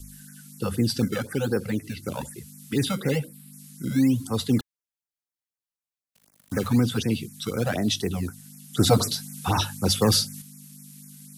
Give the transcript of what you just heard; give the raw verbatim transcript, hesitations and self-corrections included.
Da findest du einen Bergführer, der bringt dich da auf. Ist okay. Hast du Da kommen wir jetzt wahrscheinlich zu eurer Einstellung. Du sagst, ach, was was?